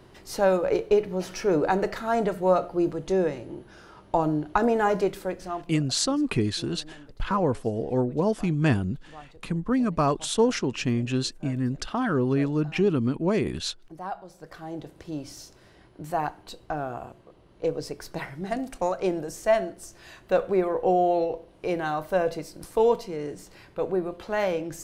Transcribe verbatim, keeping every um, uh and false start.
So it, it was true, and the kind of work we were doing on, I mean, I did, for example... In some cases, powerful or wealthy men can bring about social changes in entirely legitimate ways. That was the kind of piece that uh, it was experimental in the sense that we were all in our thirties and forties, but we were playing